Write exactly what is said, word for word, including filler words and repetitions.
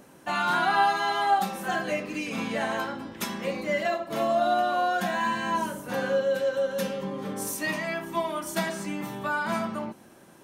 Falsa alegria em teu coração, sem forças se faltam.